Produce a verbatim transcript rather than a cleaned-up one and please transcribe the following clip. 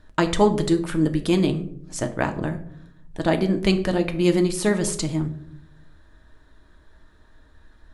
"I told the Duke from the beginning," said Rattler, "that I didn't think that I could be of any service to him."